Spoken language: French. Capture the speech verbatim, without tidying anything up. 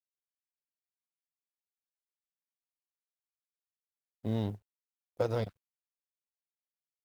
Mmh. Pas dingue.